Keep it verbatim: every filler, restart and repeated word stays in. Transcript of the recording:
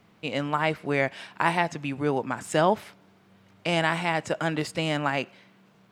in life where I had to be real with myself, and I had to understand, like,